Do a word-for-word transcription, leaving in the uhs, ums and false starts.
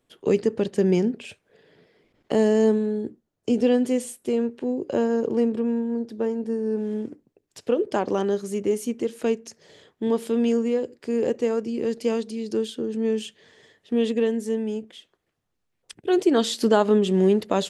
oito apartamentos. Ahm, e durante esse tempo, ah, lembro-me muito bem de, de pronto, estar lá na residência e ter feito uma família que até, ao dia, até aos dias de hoje são os meus, os meus grandes amigos. Pronto, e nós estudávamos muito para as